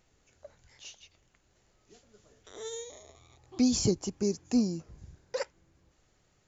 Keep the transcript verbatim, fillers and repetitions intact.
пися теперь ты